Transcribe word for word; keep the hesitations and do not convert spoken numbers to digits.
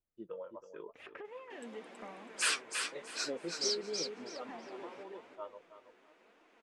いいと思いますよ。作れるんですか？え、もう普通に、あの、あの、